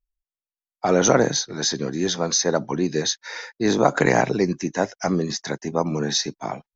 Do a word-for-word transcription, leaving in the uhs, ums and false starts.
Aleshores, les senyories van ser abolides i es va crear l'entitat administrativa municipal.